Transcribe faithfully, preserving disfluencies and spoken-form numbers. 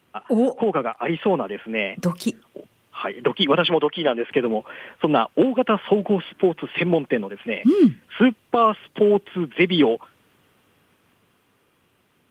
効果がありそうなですね、ドキ、はい、ドキ、私もドキなんですけども、そんな大型総合スポーツ専門店のですね、うん、スーパースポーツゼビオ